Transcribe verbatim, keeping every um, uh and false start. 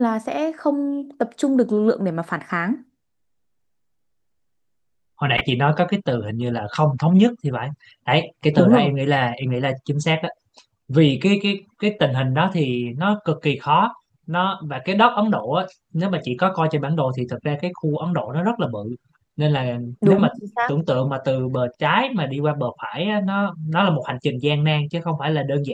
là sẽ không tập trung được lực lượng để mà phản kháng. Hồi nãy chị nói có cái từ hình như là không thống nhất thì phải. Đấy, cái từ Đúng đó rồi. em nghĩ là em nghĩ là chính xác đó. Vì cái cái cái tình hình đó thì nó cực kỳ khó. Nó và cái đất Ấn Độ á, nếu mà chị có coi trên bản đồ thì thực ra cái khu Ấn Độ nó rất là bự, nên là nếu Đúng, mà chính xác. tưởng tượng mà từ bờ trái mà đi qua bờ phải á, nó nó là một hành trình gian nan chứ không phải là đơn